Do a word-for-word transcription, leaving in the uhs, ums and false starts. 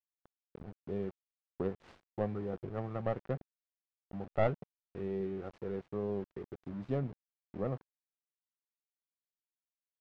eh, pues cuando ya tengamos la marca como tal, eh, hacer eso que te estoy diciendo. Y bueno,